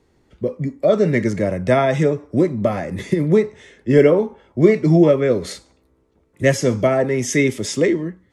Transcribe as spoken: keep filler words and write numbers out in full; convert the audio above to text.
But you other niggas gotta die here with Biden and with, you know, with whoever else. That's if Biden ain't saved for slavery.